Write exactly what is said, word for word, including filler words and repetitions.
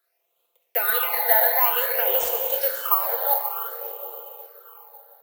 தாயிட்டு தரதாலே தலை சுத்துது காரணம்